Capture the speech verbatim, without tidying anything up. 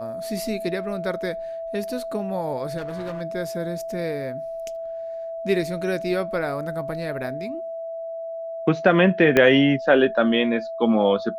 Sí, sí, quería preguntarte, esto es como, o sea, básicamente hacer este dirección creativa para una campaña de branding. Justamente de ahí sale también, es como se